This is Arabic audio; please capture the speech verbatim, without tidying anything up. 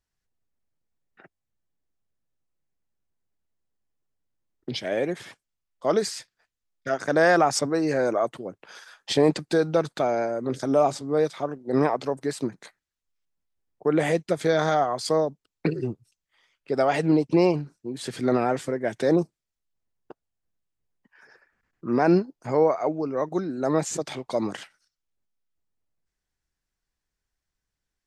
مش عارف خالص. الخلايا العصبية هي الأطول، عشان أنت بتقدر تع- من الخلايا العصبية تحرك جميع أطراف جسمك. كل حتة فيها أعصاب. كده واحد من اتنين. يوسف اللي أنا عارفه رجع تاني. من هو أول رجل لمس سطح القمر؟